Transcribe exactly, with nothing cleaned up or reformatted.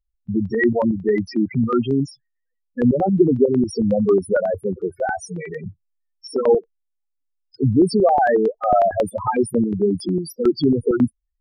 the day one to day two conversions. And then I'm going to get into some numbers that I think are fascinating. So this Y uh, has the highest number of day twos, thirteen to thirty.